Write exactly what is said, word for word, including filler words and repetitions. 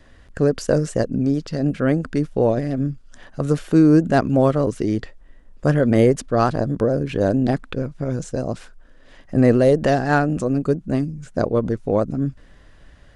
Calypso set meat and drink before him, of the food that mortals eat, but her maids brought ambrosia and nectar for herself, and they laid their hands on the good things that were before them.